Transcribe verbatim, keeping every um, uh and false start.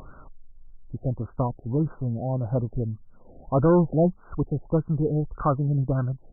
He sent her thoughts racing on ahead of him. Are those lights which are striking the earth causing any damage?